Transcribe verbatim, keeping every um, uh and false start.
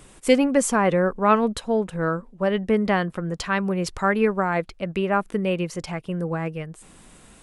Sitting beside her, Ronald told her what had been done from the time when his party arrived and beat off the natives attacking the wagons.